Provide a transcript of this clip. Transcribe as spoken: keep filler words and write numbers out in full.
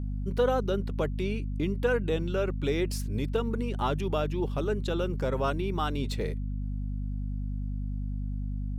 અંતરાદંતપટ્ટી, ઇન્ટરડેન્લર plates નિતંબની આજુબાજુ હલનચલન કરવાની માની છે.